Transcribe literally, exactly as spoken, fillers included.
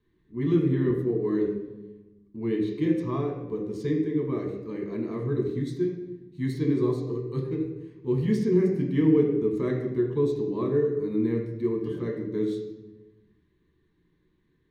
We live here in Fort Worth, which gets hot, but the same thing about, like, I've heard of Houston. Houston is also, well, Houston has to deal with the fact that they're close to water, and then they have to deal with the fact that there's